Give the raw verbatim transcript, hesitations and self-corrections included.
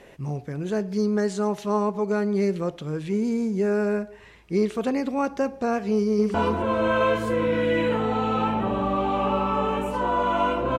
Mon père nous a dit, mes enfants, pour gagner votre vie, il faut aller droit à Paris.